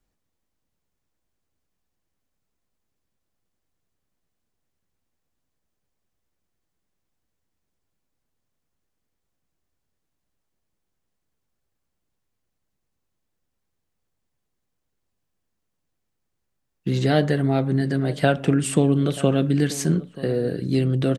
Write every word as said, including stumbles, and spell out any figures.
Rica ederim abi, ne demek? Her türlü sorunu da sorabilirsin. Ee, yirmi dört